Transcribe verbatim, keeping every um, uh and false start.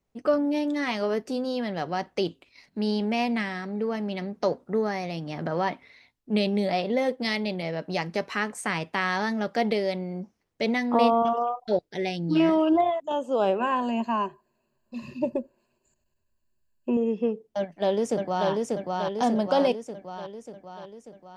ก็ง่ายๆก็ว่าที่นี่มันแบบว่าติดมีแม่น้ำด้วยมีน้ำตกด้วยอะไรเงี้ยแบบว่าเหนื่อยๆเลิกงานเหนื่อยๆแบบอยากจะพักสายตาบ้างแล้วก็เดินไปนั่งอ๋เล่นน้ำอตกอะไรเงี้ยวิวน่าจะสวยมากเลยค่ะอืมเราเรารู้สึกว่าเรารู้สึกว่าเออมันก็เลย